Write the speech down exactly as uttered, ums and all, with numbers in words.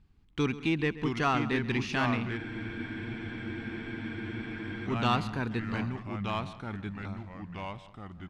ਤੁਰਕੀ ਦੇ ਭੂਚਾਲ ਦੇ ਦ੍ਰਿਸ਼ਾਂ ਨੇ ਉਦਾਸ ਕਰ ਦਿੱਤਾ ਮੈਨੂੰ ਉਦਾਸ ਕਰ ਦਿੱਤਾ ਉਦਾਸ ਕਰ ਦਿੱਤਾ